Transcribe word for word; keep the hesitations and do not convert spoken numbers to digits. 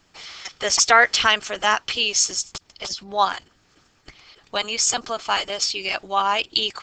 The start time for that piece is, is one. When you simplify this, you get y equals